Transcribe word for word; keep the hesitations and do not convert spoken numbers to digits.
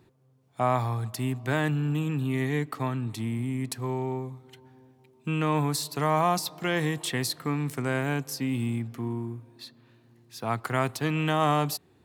Audi benigne conditor, nostras preces cum flecibus, sacratem abs